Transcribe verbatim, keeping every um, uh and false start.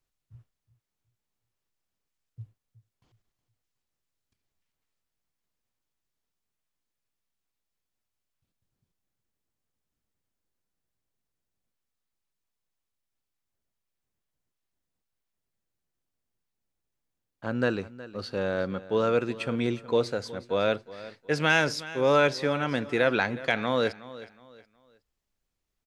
Ándale, o sea, me pudo haber dicho mil cosas, me pudo haber... Es más, pudo haber sido una mentira blanca, ¿no? De